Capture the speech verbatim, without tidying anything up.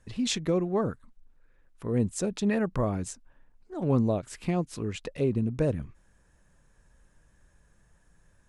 that he should go to work, for in such an enterprise no one lacks counselors to aid and abet him.